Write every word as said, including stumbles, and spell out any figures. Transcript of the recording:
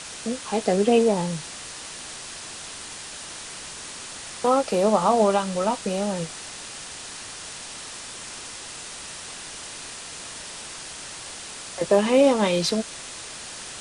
Phải tự đi à. Nó kiểu bỏ bù lăng bù lóc vậy mày. Tôi thấy mày xung